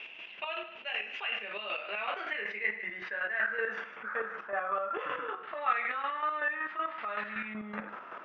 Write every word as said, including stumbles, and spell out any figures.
Fun, like, fun is never, like, I wanted to say the chicken is delicious, then I said the chicken is never. Oh my god, it's so funny.